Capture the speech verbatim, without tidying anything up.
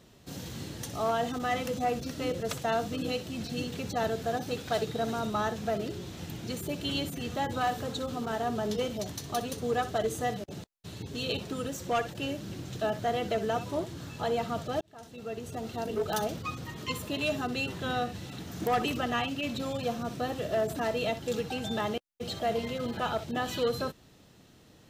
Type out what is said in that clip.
और हमारे विधायक जी का ये प्रस्ताव भी है कि झील के चारों तरफ एक परिक्रमा मार्ग बने, जिससे कि ये सीता द्वार का जो हमारा मंदिर है और ये पूरा परिसर है, ये एक टूरिस्ट स्पॉट के तरह डेवलप हो और यहाँ पर काफ़ी बड़ी संख्या में लोग आए। इसके लिए हम एक बॉडी बनाएंगे जो यहाँ पर सारी एक्टिविटीज़ मैनेज करेंगे, उनका अपना सोर्स ऑफ